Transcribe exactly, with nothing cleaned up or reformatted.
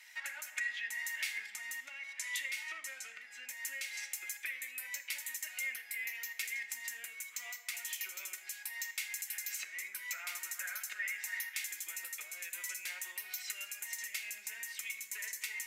Saying goodbye without taste is when the bite of an apple suddenly stings and sweet that taste.